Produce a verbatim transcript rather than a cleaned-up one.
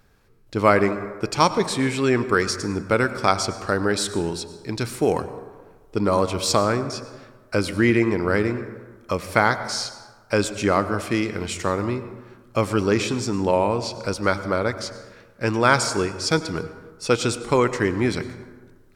Dividing the topics usually embraced in the better class of primary schools into four: the knowledge of signs, as reading and writing, of facts, as geography and astronomy, of relations and laws, as mathematics, and lastly, sentiment, such as poetry and music.